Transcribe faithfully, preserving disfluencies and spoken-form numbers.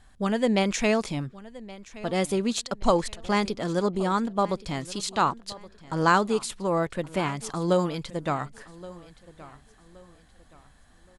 One of the men trailed him, but as they reached a post planted a little beyond the bubble tents, he stopped, allowed the explorer to advance alone into the dark.